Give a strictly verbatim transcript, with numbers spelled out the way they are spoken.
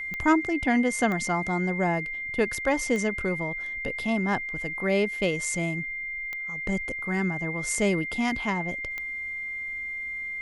promptly turned a somersault on the rug to express his approval, but came up with a grave face, saying, "I'll bet that grandmother will say we can't have it."